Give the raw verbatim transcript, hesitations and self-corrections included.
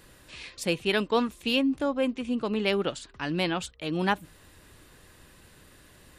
se hicieron con ciento veinticinco mil euros, al menos en una